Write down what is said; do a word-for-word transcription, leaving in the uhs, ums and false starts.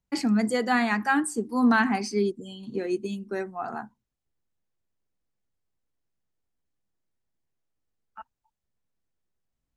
什么阶段呀？刚起步吗？还是已经有一定规模了？